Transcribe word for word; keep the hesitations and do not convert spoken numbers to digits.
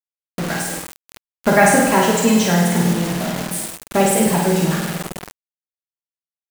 Progressive. Progressive Casualty Insurance Company and Affiliates. Price and coverage match.